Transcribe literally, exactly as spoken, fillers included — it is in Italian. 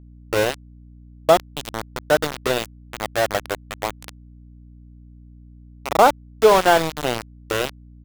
razionalmente